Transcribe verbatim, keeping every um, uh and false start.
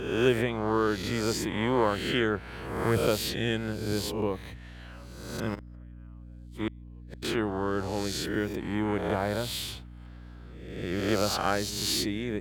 living word, Jesus, that you are here with us in this book. And we look at your word, Holy Spirit, that you would guide us, that you would give us eyes to see, that